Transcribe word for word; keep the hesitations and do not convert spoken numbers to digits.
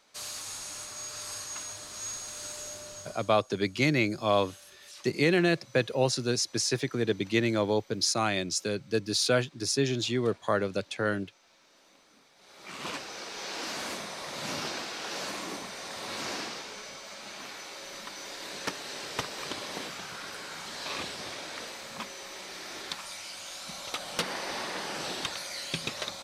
about the beginning of the internet, but also the, specifically the beginning of open science, the, the deci- decisions you were part of that turned